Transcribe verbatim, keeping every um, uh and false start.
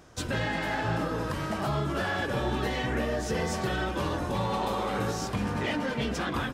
Spell of that old irresistible force. In the meantime, I'm